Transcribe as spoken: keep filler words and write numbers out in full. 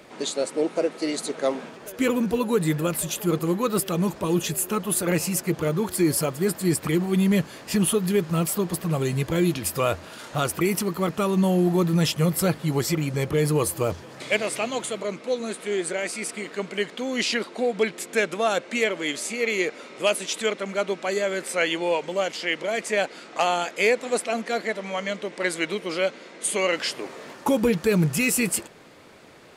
точностным характеристикам. В первом полугодии две тысячи двадцать четвёртого года станок получит статус российской продукции в соответствии с требованиями семьсот девятнадцатого постановления правительства. А с третьего квартала нового года начнется его серийное производство. Этот станок собран полностью из российских комплектующих. Кобальт Т два первый в серии. В двадцать четвёртом году появятся его младшие братья, а этого станка к этому моменту произведут уже сорок штук. Кобальт М десять